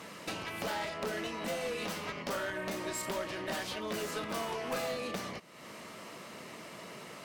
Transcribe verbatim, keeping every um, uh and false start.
Flag burning day, burning the scourge of nationalism away.